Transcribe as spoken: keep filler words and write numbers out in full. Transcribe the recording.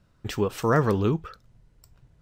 into a forever loop.